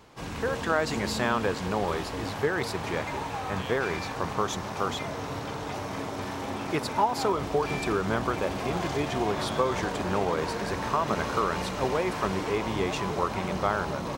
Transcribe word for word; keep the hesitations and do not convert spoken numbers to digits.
Characterizing a sound as noise is very subjective and varies from person to person. It's also important to remember that individual exposure to noise is a common occurrence away from the aviation working environment.